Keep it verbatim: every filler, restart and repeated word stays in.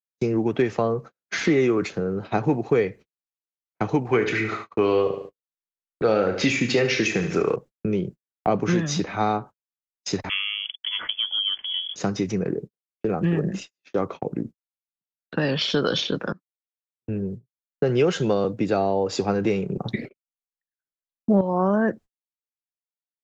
如果对方事业有成，还会不会还会不会就是和呃继续坚持选择你，而不是其他、嗯、其他相接近的人，这两个问题需要考虑。对，是的，是的。嗯，那你有什么比较喜欢的电影吗？我